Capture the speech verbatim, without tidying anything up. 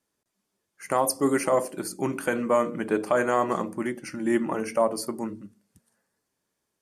Staatsbürgerschaft ist untrennbar mit der Teilnahme am politischen Leben eines Staates verbunden.